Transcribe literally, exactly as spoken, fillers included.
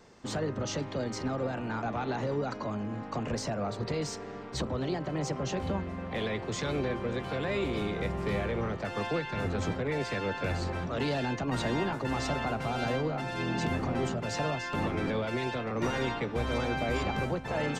Usar el proyecto del senador Berna para pagar las deudas con, con reservas. ¿Ustedes se opondrían también a ese proyecto? En la discusión del proyecto de ley este, haremos nuestras propuestas, nuestras sugerencias, nuestras... ¿Podría adelantarnos alguna? ¿Cómo hacer para pagar la deuda si no es con el uso de reservas? Con el endeudamiento normal que puede tomar el país. La propuesta del